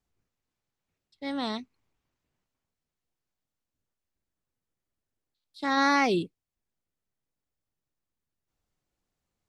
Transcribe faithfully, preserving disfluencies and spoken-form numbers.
ใช่ไหมใช่